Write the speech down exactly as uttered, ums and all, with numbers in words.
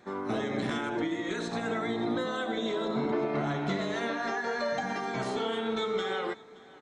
I'm happiest Henry Marion. I guess I'm the Marion.